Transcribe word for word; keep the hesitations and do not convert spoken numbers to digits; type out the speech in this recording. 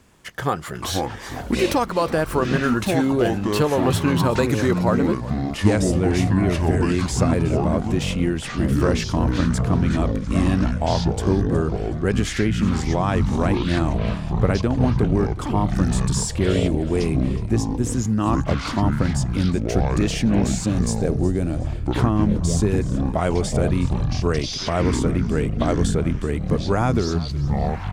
Conference. Would you talk about that for a minute or two and tell our listeners how they can be a part of it? Yes, Larry, we are very excited about this year's Refresh Conference coming up in October. Registration is live right now, but I don't want the word conference to scare you away. This this is not a conference in the traditional sense that we're going to come, sit, Bible study, break, Bible study, break, Bible study, break, but rather